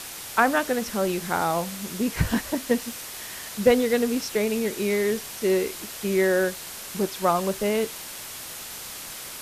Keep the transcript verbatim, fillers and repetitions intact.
I'm not gonna tell you how because then you're gonna be straining your ears to hear what's wrong with it.